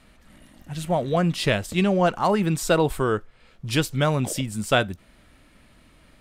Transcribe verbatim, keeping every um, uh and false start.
I just want one chest. You know what? I'll even settle for just melon seeds inside the...